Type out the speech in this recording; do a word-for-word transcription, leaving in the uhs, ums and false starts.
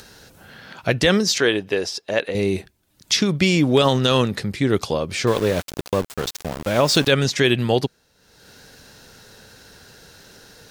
I demonstrated this at a to-be well-known computer club shortly after the club first formed. I also demonstrated multiple